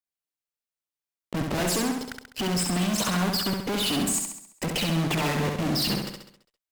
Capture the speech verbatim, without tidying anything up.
The desert feels made out with visions, the canoe driver answered.